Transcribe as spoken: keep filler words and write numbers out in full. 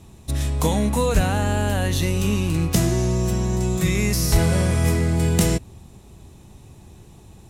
Com coragem e intuição.